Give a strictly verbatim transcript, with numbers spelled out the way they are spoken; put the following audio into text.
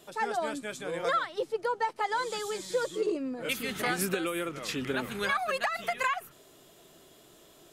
Salon. No, if he go back alone, they will shoot him. If you trust this is the lawyer of the children. No, we don't trust.